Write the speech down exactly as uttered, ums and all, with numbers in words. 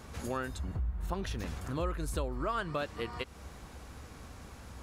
weren't functioning. The motor can still run, but it, it